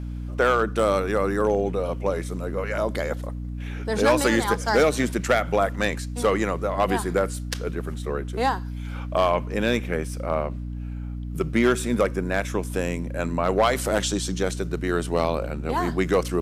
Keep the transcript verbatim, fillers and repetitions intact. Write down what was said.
There at uh, you know, your old uh, place, and they go, yeah, okay. There's they no also used now, to sorry. they also used to trap black minks, mm-hmm. so you know obviously yeah. that's a different story too. Yeah. Uh, in any case, uh, the beer seemed like the natural thing, and my wife actually suggested the beer as well, and uh, yeah. we we go through.